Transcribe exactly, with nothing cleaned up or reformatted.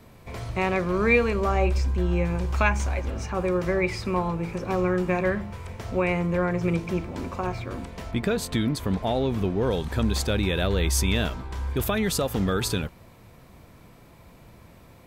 And I really liked the uh, class sizes, how they were very small, because I learn better when there aren't as many people in the classroom. Because students from all over the world come to study at L A C M, you'll find yourself immersed in a